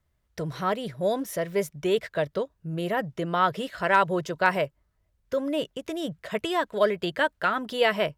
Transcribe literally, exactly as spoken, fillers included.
तुम्हारी home service देखकर तो मेरा दिमाग ही खराब हो चुका है। तुमने इतनी घटिया क्वॉलिटी का काम किया है।